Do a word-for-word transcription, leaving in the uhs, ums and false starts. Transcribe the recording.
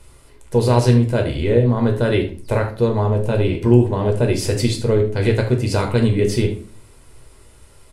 To zázemí tady je, máme tady traktor, máme tady pluh, máme tady secistroj, takže takové ty základní věci